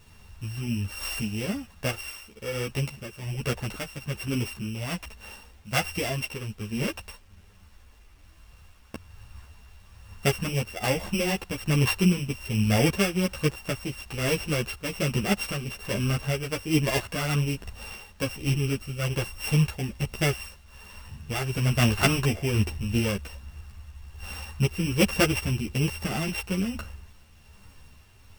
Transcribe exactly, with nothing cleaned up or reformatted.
so sehe, das äh, denke ich, ist ein guter Kontrast, dass man zumindest merkt, was die Einstellung bewirkt. Dass man jetzt auch merkt, dass meine Stimme ein bisschen lauter wird, trotz dass ich gleich laut spreche und den Abstand nicht verändert habe, was eben auch daran liegt, dass eben sozusagen das Zentrum etwas, ja, wie soll man sagen, rangeholt wird. Mit dem sechs habe ich dann die engste Einstellung.